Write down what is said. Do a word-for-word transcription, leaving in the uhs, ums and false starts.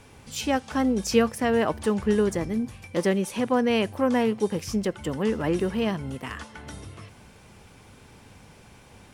취약한 지역사회 업종 근로자는 여전히 세 번의 코로나십구 백신 접종을 완료해야 합니다.